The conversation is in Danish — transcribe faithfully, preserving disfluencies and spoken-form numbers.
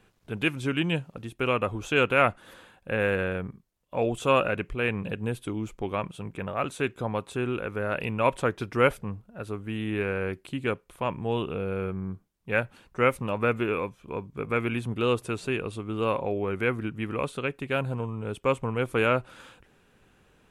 den defensive linje, og de spillere, der huserer der. Øh, og så er det planen, at næste uges program, som generelt set kommer til at være en optakt til draften. Altså vi øh, kigger frem mod øh, ja, draften, og hvad vi, og, og, hvad vi ligesom glæder os til at se, og så videre. Og øh, vi, vil, vi vil også rigtig gerne have nogle spørgsmål med for jer.